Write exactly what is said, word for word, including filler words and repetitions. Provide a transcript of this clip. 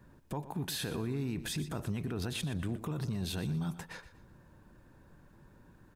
Pokud se o její případ někdo začne důkladně zajímat,